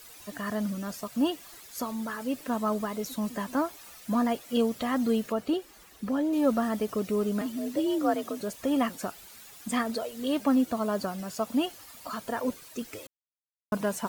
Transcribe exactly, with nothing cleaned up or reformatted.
कारण हुन सक्ने सम्भावित प्रभावबारे सोच्दा त मलाई एउटा दुईपट्टि बलियो बाँधेको डोरीमा हिँड्दै गरेको जस्तै लाग्छ, जहाँ जहिले पनि तल झर्न सक्ने खतरा उत्तिकै बढ्दछ।